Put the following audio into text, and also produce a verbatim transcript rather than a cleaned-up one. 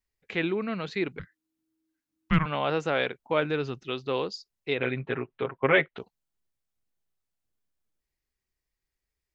que el uno no sirve, pero no vas a saber cuál de los otros dos era el interruptor correcto.